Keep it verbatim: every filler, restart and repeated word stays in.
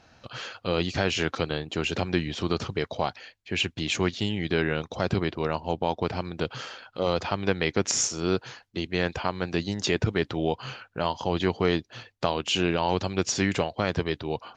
呃，一开始可能就是他们的语速都特别快，就是比说英语的人快特别多，然后包括他们的，呃，他们的每个词里边他们的音节特别多，然后就会导致，然后他们的词语转换也特别多，